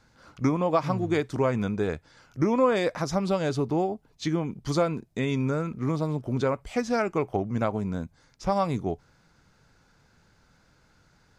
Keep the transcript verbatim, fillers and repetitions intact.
르노가 음. 한국에 들어와 있는데 르노의 삼성에서도 지금 부산에 있는 르노 삼성 공장을 폐쇄할 걸 고민하고 있는 상황이고